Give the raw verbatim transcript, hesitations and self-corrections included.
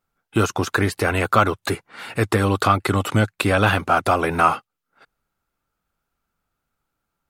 Joskus Kristiania kadutti, ettei ollut hankkinut mökkiä lähempää Tallinnaa.